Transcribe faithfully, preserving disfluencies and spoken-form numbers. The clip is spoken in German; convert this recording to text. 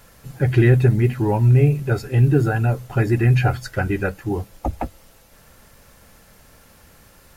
erklärte Mitt Romney das Ende seiner Präsidentschaftskandidatur.